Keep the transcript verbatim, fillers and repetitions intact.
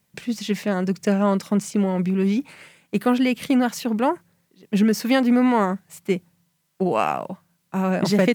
plus, j'ai fait un doctorat en trente-six mois en biologie. Et quand je l'ai écrit noir sur blanc, je me souviens du moment. Hein, c'était waouh. Ah ouais, j'ai fait, fait